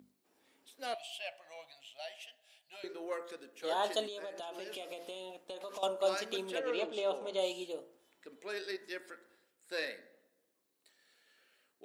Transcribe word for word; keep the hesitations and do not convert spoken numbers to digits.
It's not a separate organization doing the work of the church. यार चलिए बता फिर क्या कहते हैं, तेरे को कौन कौन सी टीम लग रही है प्लेऑफ में जाएगी जो? Completely different thing.